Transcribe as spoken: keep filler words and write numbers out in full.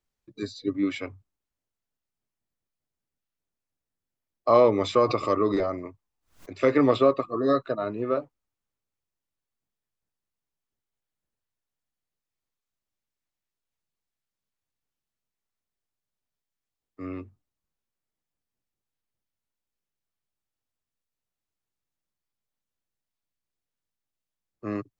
ديستريبيوشن. اه، مشروع تخرجي عنه. انت فاكر مشروع تخرجك كان عن ايه بقى؟ امم.